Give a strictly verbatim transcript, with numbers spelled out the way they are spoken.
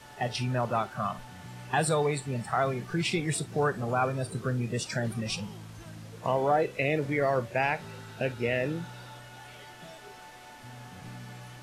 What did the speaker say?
at gmail dot com. As always, we entirely appreciate your support in allowing us to bring you this transmission. All right, and we are back again.